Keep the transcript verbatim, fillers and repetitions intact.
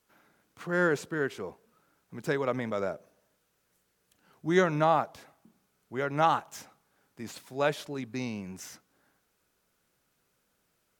Prayer is spiritual. Let me tell you what I mean by that. We are not, we are not these fleshly beings